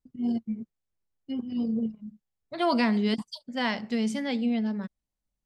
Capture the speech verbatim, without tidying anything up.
对对对对，而且我感觉现在对现在音乐它蛮